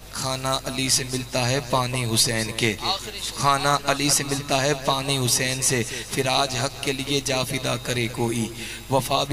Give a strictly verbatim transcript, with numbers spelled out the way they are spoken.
खाना अली से मिलता है पानी हुसैन के, खाना अली से मिलता है पानी हुसैन से, फिर आज हक के लिए जाफिदा करे कोई वफा